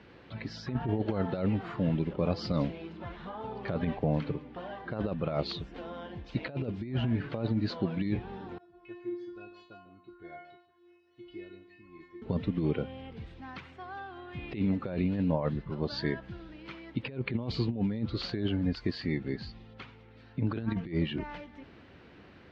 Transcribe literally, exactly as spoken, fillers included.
que sempre vou guardar no fundo do coração. Cada encontro, cada abraço e cada beijo me fazem descobrir que a felicidade está muito perto e que ela é infinita enquanto dura. Tenho um carinho enorme por você e quero que nossos momentos sejam inesquecíveis. E um grande beijo